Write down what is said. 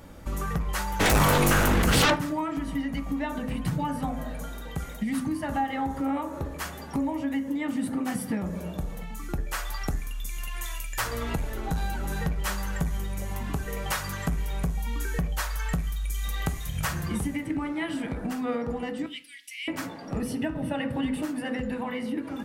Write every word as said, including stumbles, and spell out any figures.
Moi, je suis à découvert depuis trois ans. Jusqu'où ça va aller encore? Comment je vais tenir jusqu'au master? Et c'est des témoignages où, euh, qu'on a dû récolter, aussi bien pour faire les productions que vous avez devant les yeux, comme